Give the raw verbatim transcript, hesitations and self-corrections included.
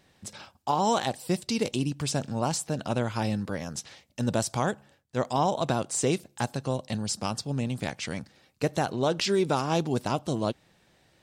All at fifty to eighty percent less than other high-end brands. And the best part? They're all about safe, ethical, and responsible manufacturing. Get that luxury vibe without the luxury.